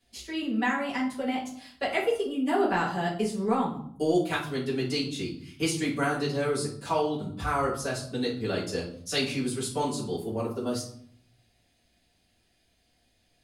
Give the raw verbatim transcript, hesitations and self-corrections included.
marry Antoinette, but everything you know about her is wrong. Or Catherine de Medici. History branded her as a cold and power-obsessed manipulator, saying she was responsible for one of the most